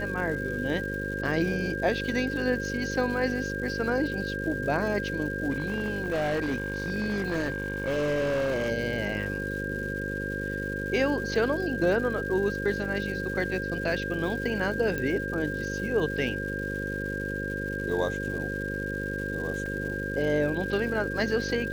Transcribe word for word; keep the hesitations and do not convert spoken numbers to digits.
é Marvel, né? Aí, acho que dentro da D C são mais esses personagens, tipo Batman, Coringa, Arlequina, é... Eu, se eu não me engano, os personagens do Quarteto Fantástico não tem nada a ver com a D C, ou tem? Eu acho que não. Eu acho que não. É, eu não tô lembrado, mas eu sei